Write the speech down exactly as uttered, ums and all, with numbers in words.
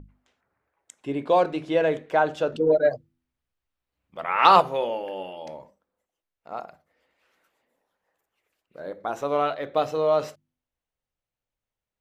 Ti ricordi chi era il calciatore? Bravo! Ah, è passato la, è passato la